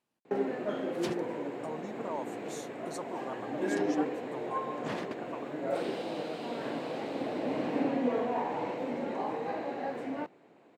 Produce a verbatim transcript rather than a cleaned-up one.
El LibreOffice és el programa més usat del món català.